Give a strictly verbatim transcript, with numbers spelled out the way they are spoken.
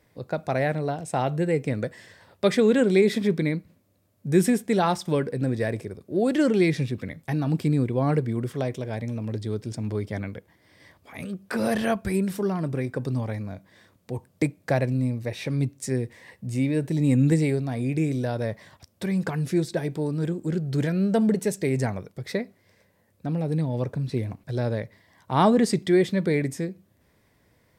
ഒക്കെ പറയാനുള്ള സാധ്യതയൊക്കെയുണ്ട്. പക്ഷേ ഒരു റിലേഷൻഷിപ്പിനെയും this is the last word എന്ന് വിചാരിക്കരുത്. ഒരു റിലേഷൻഷിപ്പിനെയും. ആൻഡ് നമുക്കിനി ഒരുപാട് ബ്യൂട്ടിഫുൾ ആയിട്ടുള്ള കാര്യങ്ങൾ നമ്മുടെ ജീവിതത്തിൽ സംഭവിക്കാനുണ്ട്. ഭയങ്കര പെയിൻഫുള്ളാണ് ബ്രേക്കപ്പ് എന്ന് പറയുന്നത്. പൊട്ടിക്കരഞ്ഞ് വിഷമിച്ച് ജീവിതത്തിൽ ഇനി എന്ത് ചെയ്യുമെന്ന് ഐഡിയ ഇല്ലാതെ അത്രയും കൺഫ്യൂസ്ഡ് ആയി പോകുന്നൊരു ഒരു ദുരന്തം പിടിച്ച സ്റ്റേജാണത്. പക്ഷേ നമ്മളതിനെ ഓവർകം ചെയ്യണം. അല്ലാതെ ആ ഒരു സിറ്റുവേഷനെ പേടിച്ച്